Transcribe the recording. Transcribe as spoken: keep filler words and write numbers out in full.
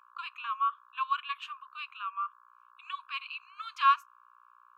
book வைக்கலாமா இல்லை ஒரு லட்சம் புக்கு வைக்கலாமா இன்னும் பெரிய இன்னும் ஜாஸ்தி